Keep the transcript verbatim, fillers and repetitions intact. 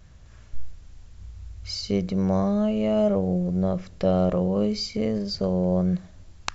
седьмая руна второй сезон